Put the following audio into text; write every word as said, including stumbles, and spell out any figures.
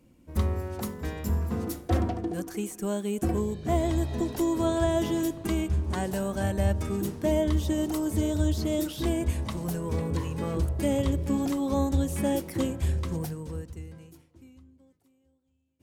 Notre histoire est trop belle pour pouvoir la jeter. Alors à la poubelle je nous ai recherchés, pour nous rendre immortels, pour nous rendre sacrés, pour nous retenir.